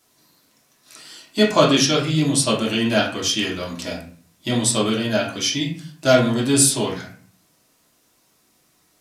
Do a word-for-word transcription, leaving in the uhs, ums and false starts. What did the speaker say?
یه پادشاهی یه مسابقه نقاشی اعلام کرد. یه مسابقه نقاشی در مورد صلح.